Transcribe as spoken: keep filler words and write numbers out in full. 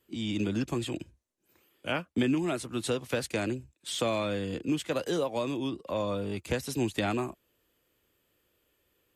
i invalidepension. Ja. Men nu er hun altså blevet taget på fast gerning, så øh, nu skal der edderrømme ud og øh, kaste sådan nogle stjerner.